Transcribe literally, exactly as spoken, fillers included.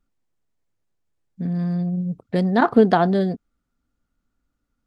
음, 그랬나? 그 나는,